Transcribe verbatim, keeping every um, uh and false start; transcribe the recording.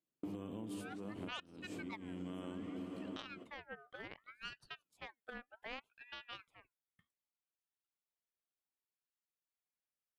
فأصبحت هشيما